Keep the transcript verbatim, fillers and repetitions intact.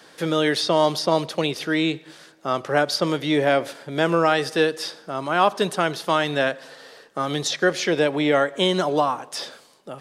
Familiar psalm, Psalm twenty-three. Um, perhaps some of you have memorized it. Um, I oftentimes find that um, in Scripture that we are in a lot. Uh,